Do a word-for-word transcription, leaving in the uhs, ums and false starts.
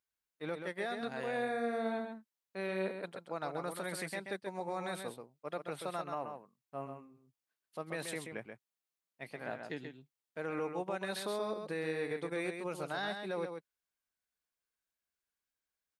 Y los que quedan Ah, ya. después, eh, ent- bueno, algunos son exigentes como con eso, otras personas no, son, son bien simples en general. Chill. Pero lo ocupan eso de que tú crees tu personaje y la cuestión